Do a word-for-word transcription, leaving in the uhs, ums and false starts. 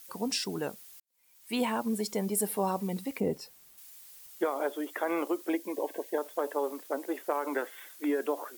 Grundschule. Wie haben sich denn diese Vorhaben entwickelt? Ja, also ich kann rückblickend auf das Jahr zwanzig zwanzig sagen, dass wir doch